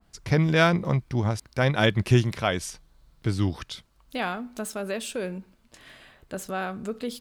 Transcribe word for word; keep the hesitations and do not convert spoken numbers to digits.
kennenlernen und du hast deinen alten Kirchenkreis besucht. Ja, das war sehr schön. Das war wirklich